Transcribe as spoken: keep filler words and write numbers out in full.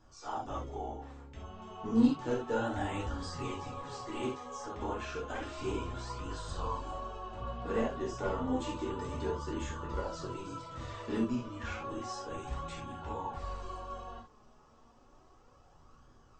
Сабогов. Никогда на этом свете не встретится больше Орфею с Ясоном. Вряд ли старому учителю доведется еще хоть раз увидеть любимейшего из своих учеников.